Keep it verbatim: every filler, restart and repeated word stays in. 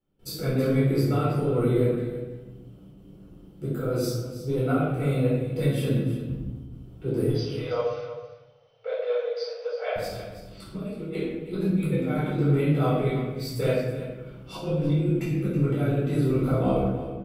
This pandemic is not over yet because we are not paying attention to the history of pandemics in the past. Let me get back to the main topic, is that how new treatment modalities will come out.